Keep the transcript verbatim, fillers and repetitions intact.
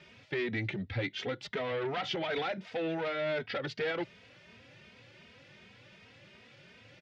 Fair dinkum peach. Let's go. Rush away, lad, for uh, Travis Dowdle.